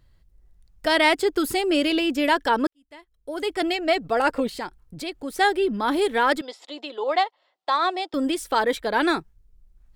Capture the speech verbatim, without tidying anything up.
घरै च तुसें मेरे लेई जेह्ड़ा कम्म कीता ऐ ओह्दे कन्नै में बड़ा खुश आं। जे कुसै गी माहिर राजमिस्त्री दी लोड़ ऐ, तां में तुं'दी सफारश करा ना आं।